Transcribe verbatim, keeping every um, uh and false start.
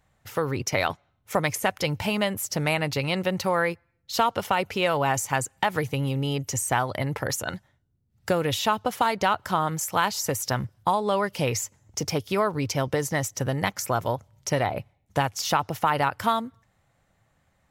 for retail. From accepting payments to managing inventory, Shopify P O S has everything you need to sell in person. Go to shopify.com slash system, all lowercase, to take your retail business to the next level today. That's shopify dot com.